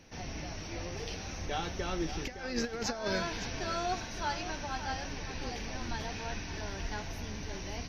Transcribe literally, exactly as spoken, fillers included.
क्या क्या विषय क्या विषय देना चाहोगे? तो सॉरी मैं बहुत ज़्यादा थकी लगी हूँ, हमारा बहुत टफ सीन चल रहा है।